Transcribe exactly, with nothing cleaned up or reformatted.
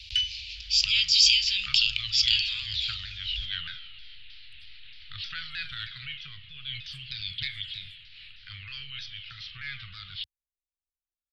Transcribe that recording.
Снять все замки с канала. A friend that I commit to upholding truth and integrity and will always be transparent about the